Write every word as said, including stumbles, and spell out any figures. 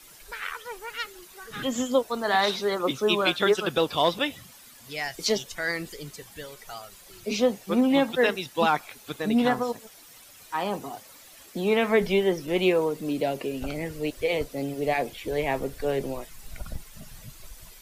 This is the one that I actually have a clue. He, he, he turns into Bill Cosby? Yes, it's just, he turns into Bill Cosby. It's just, but, you but, never... But then he's black, but then he you never, I am black. You never do this video with me ducking, and if we did, then we'd actually have a good one.